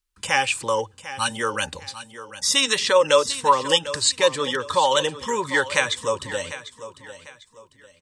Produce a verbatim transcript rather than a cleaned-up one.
cash flow on your rentals. See the show notes for a link to schedule your call and improve your cash flow today.